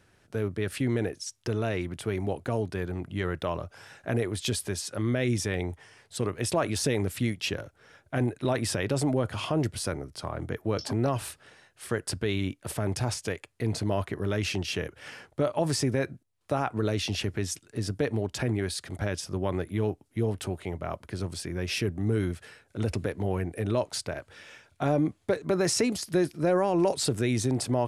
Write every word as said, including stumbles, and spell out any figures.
there would be a few minutes delay between what gold did and euro dollar. And it was just this amazing sort of, it's like you're seeing the future. And like you say, it doesn't work one hundred percent of the time, but it worked enough for it to be a fantastic intermarket relationship. But obviously that that relationship is is a bit more tenuous compared to the one that you're you're talking about, because obviously they should move a little bit more in, in lockstep. Um, but but there seems there there are lots of these intermarket